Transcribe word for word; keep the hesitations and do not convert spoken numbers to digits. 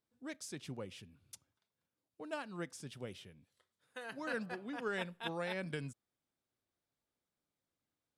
Rick's situation. We're not in Rick's situation. We're in. We were in Brandon's.